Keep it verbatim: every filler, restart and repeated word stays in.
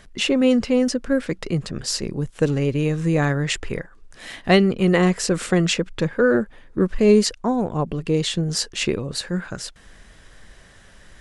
She maintains a perfect intimacy with the lady of the Irish peer, and in acts of friendship to her repays all obligations she owes her husband.